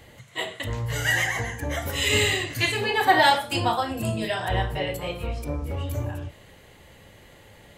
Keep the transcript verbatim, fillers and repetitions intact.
Kasi may naka-love team ako, hindi nyo lang alam, pero ten years old yun siya sa akin.